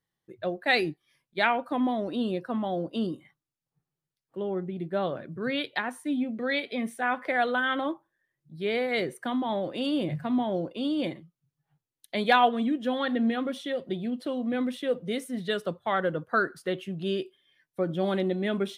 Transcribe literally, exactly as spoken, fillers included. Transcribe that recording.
Okay. Y'all come on in. Come on in. Glory be to God. Britt, I see you, Britt, in South Carolina. Yes, come on in. Come on in. And y'all, when you join the membership, the YouTube membership, this is just a part of the perks that you get for joining the membership.